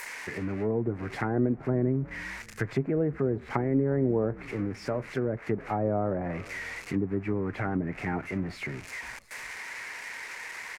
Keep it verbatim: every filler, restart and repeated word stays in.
in the world of retirement planning, particularly for his pioneering work in the self-directed I R A, individual retirement account industry.